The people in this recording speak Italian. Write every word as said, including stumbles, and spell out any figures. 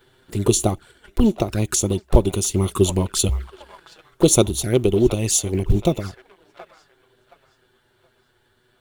in questa puntata extra del podcast di Marcos Box. Questa sarebbe dovuta essere una puntata